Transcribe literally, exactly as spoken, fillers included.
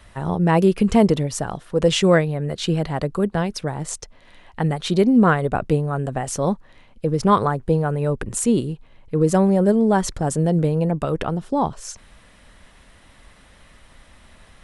Maggie contented herself with assuring him that she had had a good night's rest, and that she didn't mind about being on the vessel. It was not like being on the open sea. It was only a little less pleasant than being in a boat on the Floss.